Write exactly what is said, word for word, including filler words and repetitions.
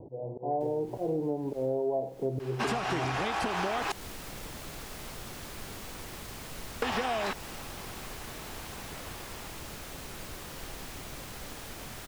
I can't remember what the... Tucking into Mark. Here we go.